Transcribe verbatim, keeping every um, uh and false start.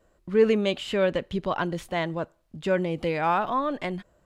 really make sure that people understand what journey they are on and